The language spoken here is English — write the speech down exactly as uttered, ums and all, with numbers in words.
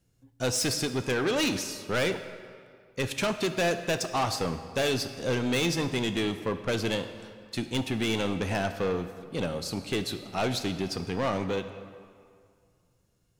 assisted with their release, right? If Trump did that, that's awesome. That is an amazing thing to do for a president to intervene on behalf of, you know, some kids who obviously did something wrong, but